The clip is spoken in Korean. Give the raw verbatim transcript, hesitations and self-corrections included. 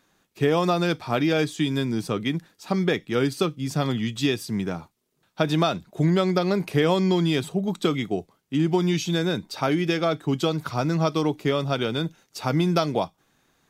개헌안을 발의할 수 있는 의석인 삼백십 석 이상을 유지했습니다. 하지만 공명당은 개헌 논의에 소극적이고 일본 유신에는 자위대가 교전 가능하도록 개헌하려는 자민당과